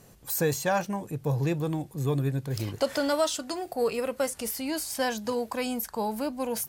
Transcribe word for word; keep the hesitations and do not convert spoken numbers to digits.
всеосяжну і поглиблену зону вільної торгівлі. Тобто, на вашу думку, Європейський Союз все ж до українського вибору